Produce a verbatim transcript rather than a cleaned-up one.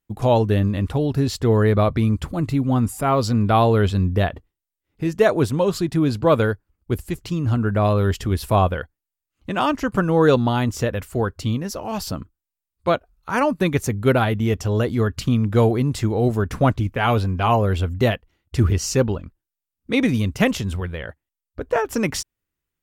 who called in and told his story about being twenty-one thousand dollars in debt. His debt was mostly to his brother, with fifteen hundred dollars to his father. An entrepreneurial mindset at fourteen is awesome, but I don't think it's a good idea to let your teen go into over twenty thousand dollars of debt to his sibling. Maybe the intentions were there, but that's an ex-